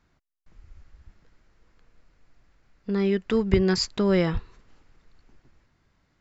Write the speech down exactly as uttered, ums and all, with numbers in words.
на ютубе настоя